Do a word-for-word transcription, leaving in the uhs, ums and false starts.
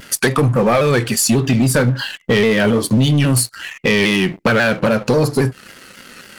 esté comprobado de que sí utilizan eh, a los niños eh, para, para todos